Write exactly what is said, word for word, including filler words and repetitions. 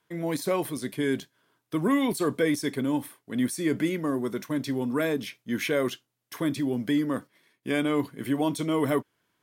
Myself as a kid, the rules are basic enough. When you see a Beamer with a twenty-one reg, you shout, twenty-one Beamer. Yeah, no, if you want to know how